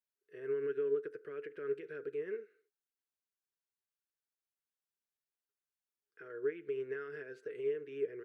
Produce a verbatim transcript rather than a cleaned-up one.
And when we go look at the project on GitHub again, our README now has the A M D and